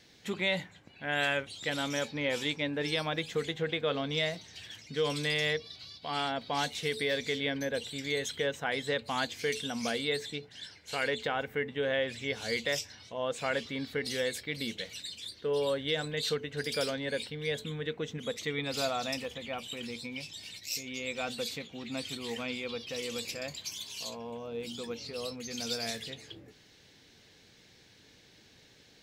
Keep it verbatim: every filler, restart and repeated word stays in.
चुके हैं आ, क्या नाम है अपनी एवरी के अंदर। ये हमारी छोटी छोटी कॉलोनियाँ हैं जो हमने पाँच छः पेयर के लिए हमने रखी हुई है। इसका साइज़ है पाँच फिट लंबाई है इसकी, साढ़े चार फिट जो है इसकी हाइट है और साढ़े तीन फिट जो है इसकी डीप है। तो ये हमने छोटी छोटी कॉलोनियाँ रखी हुई है। इसमें मुझे कुछ बच्चे भी नज़र आ रहे हैं, जैसा कि आपको ये देखेंगे कि ये एक आध बच्चे कूदना शुरू हो गए। ये बच्चा ये बच्चा है और एक दो बच्चे और मुझे नज़र आए थे।